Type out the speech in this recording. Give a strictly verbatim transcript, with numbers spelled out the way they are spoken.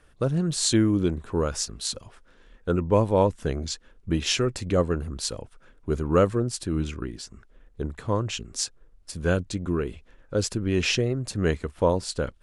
Let him soothe and caress himself, and above all things be sure to govern himself with reverence to his reason and conscience to that degree as to be ashamed to make a false step